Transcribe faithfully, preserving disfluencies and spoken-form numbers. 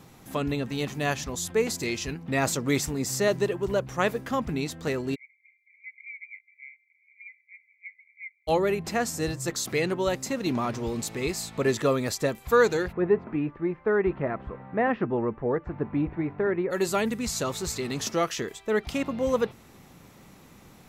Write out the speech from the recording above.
funding of the International Space Station, NASA recently said that it would let private companies play a lead. Already tested its expandable activity module in space, but is going a step further with its B three thirty capsule. Mashable reports that the B three thirty are designed to be self-sustaining structures that are capable of a